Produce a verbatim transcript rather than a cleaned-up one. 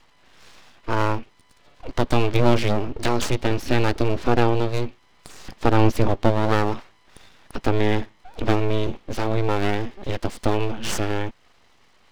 A potom vyložil ďalší ten sen aj tomu faraónovi. Faraón si ho povolal a tam je veľmi zaujímavé, je to v tom, že